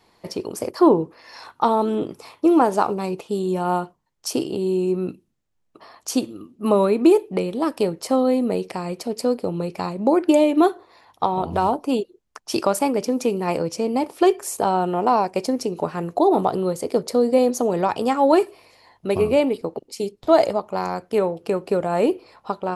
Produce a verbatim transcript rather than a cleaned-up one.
Chị cũng sẽ thử. Ờm, nhưng mà dạo này thì ờ, chị chị mới biết đến là kiểu chơi mấy cái trò chơi kiểu mấy cái board game á. Ờ, Ồ. đó thì chị có xem cái chương trình này ở trên Netflix. Ờ, nó là cái chương trình của Hàn Quốc mà mọi người sẽ kiểu chơi game xong rồi loại nhau ấy. Mấy cái Ờ. game thì kiểu cũng trí tuệ hoặc là kiểu kiểu kiểu đấy, hoặc là